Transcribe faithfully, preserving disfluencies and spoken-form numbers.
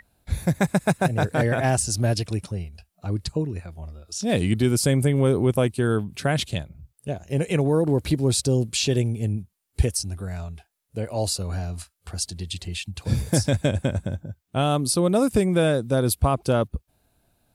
and your, your ass is magically cleaned. I would totally have one of those. Yeah, you could do the same thing with, with like your trash can. Yeah, in, in a world where people are still shitting in pits in the ground, they also have prestidigitation toilets. um, so another thing that, that has popped up